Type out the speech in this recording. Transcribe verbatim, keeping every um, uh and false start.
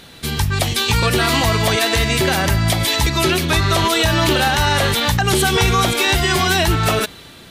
Con amor voy a dedicar y con respeto voy a nombrar a los amigos que llevo dentro.